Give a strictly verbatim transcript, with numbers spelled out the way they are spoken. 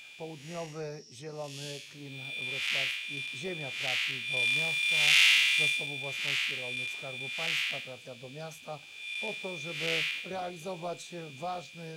Południowy Zielony Klin Wrocławski. Ziemia trafi do miasta, do Zasobu Własności Rolnych Skarbu Państwa, trafia do miasta po to, żeby realizować ważny